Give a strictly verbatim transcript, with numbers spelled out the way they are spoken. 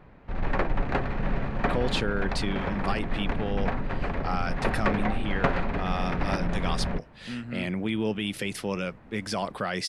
culture to invite people uh, to come and hear uh, uh, the gospel. Mm-hmm. And we will be faithful to exalt Christ